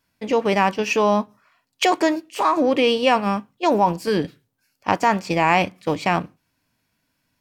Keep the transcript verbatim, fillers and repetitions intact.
就回答就说，就跟抓蝴蝶一样啊，用网子。他站起来走向